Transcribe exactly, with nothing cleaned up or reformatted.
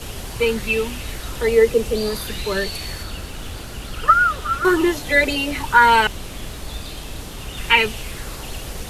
Thank you for your continuous support on this journey. Uh, I've